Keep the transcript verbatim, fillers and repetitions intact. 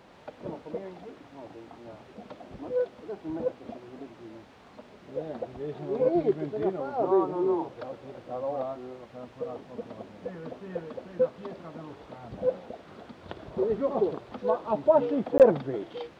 No, come io in giù? No, ma adesso non è che c'è un benzina. Eh, invece non c'è il benzina. No, no, no. C'è ancora la pietra dello scambio. Ma a parte i ferveci.